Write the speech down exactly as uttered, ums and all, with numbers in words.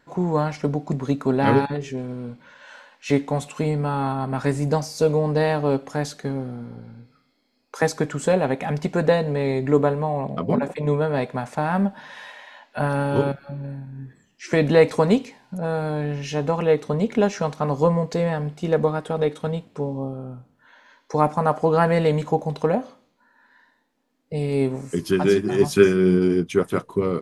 Beaucoup, hein, je fais beaucoup de Ah oui? bricolage. euh, j'ai construit ma, ma résidence secondaire euh, presque, euh, presque tout seul, avec un petit peu d'aide, mais Ah globalement, on, on bon? l'a fait nous-mêmes avec ma femme. Euh, Oh, je fais de l'électronique. Euh, j'adore l'électronique. Là, je suis en train de remonter un petit laboratoire d'électronique pour, euh, pour apprendre à programmer les microcontrôleurs. Et et, tu et principalement ça. c'est- tu vas faire quoi?